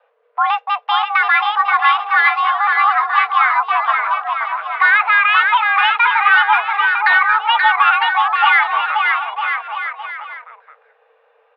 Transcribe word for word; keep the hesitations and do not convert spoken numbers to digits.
police ने तेज नमाज़ी सफेद काले पर हत्या के आरोप में कहा जा रहा है कि मृतक आरोपी के रहने में